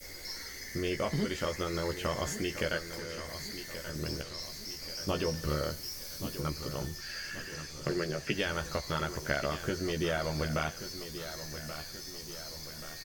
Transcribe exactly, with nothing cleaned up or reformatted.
Még akkor is az lenne, hogyha a sneakerek nagyobb, nem tudom, hogy mondjam, figyelmet kapnának akár a közmédiában, vagy bár